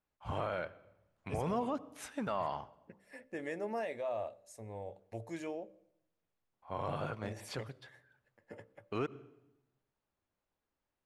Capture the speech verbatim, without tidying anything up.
はい。で、そ物ごの、っついな。で、目の前が、その、牧場はい。めっなんですよ。ちゃくちゃ。う